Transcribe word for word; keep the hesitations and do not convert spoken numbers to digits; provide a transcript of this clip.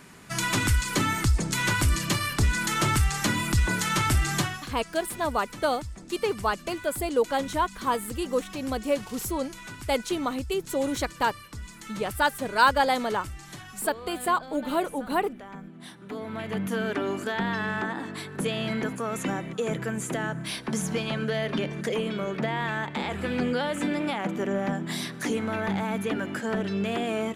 हॅकर्सना वाटतं की ते वाटेल तसे लोकांच्या खाजगी गोष्टींमध्ये घुसून त्यांची माहिती चोरू शकतात. याचाच राग आलाय मला. सत्तेचा उघड उघड